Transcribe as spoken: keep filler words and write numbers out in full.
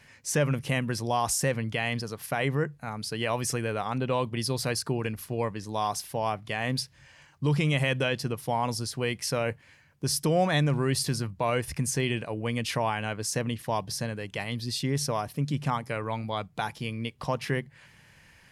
seven of Canberra's last seven games as a favourite. Um, so, yeah, obviously they're the underdog, but he's also scored in four of his last five games. Looking ahead, though, to the finals this week. So the Storm and the Roosters have both conceded a winger try in over seventy-five percent of their games this year. So I think you can't go wrong by backing Nick Cotric.